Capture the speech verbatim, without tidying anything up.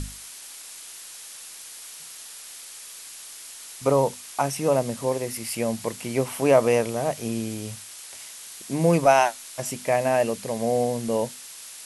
Bro, ha sido la mejor decisión porque yo fui a verla y muy básica, nada del otro mundo.